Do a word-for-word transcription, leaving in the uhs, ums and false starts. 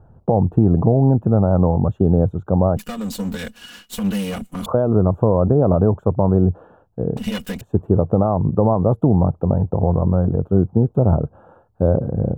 om tillgången till den här enorma kinesiska marknaden som det, som det är att man själv vill ha fördelar. Det är också att man vill eh, helt enkelt se till att den an, de andra stormakterna inte har några möjligheter att utnyttja det här. Eh,